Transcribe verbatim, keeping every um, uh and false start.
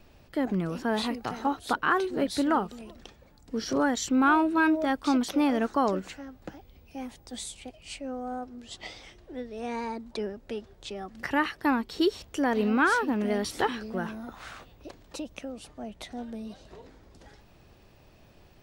verkefni og það er hægt að hoppa alveg upp í loft. Og svo er smá vandi að komast niður á gólf. Krakkana kitlar í magan við að stökkva.